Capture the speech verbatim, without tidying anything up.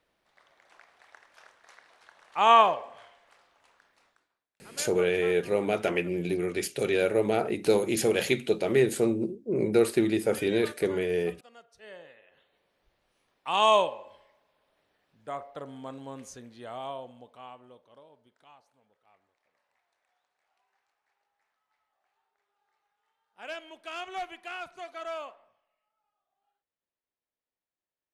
Oh. Sobre Roma, también libros de historia de Roma y, to- y sobre Egipto también. Son dos civilizaciones que me... आओ doctor Manmohan Singh ji आओ मुकाबलो करो विकास no मुकाबलो करो अरे मुकाबलो विकास तो करो